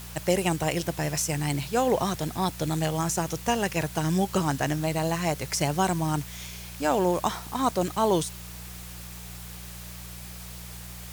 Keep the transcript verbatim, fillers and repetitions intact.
perjantai-iltapäivässä ja näin jouluaaton aattona me ollaan saatu tällä kertaa mukaan tänne meidän lähetykseen varmaan jouluaaton alus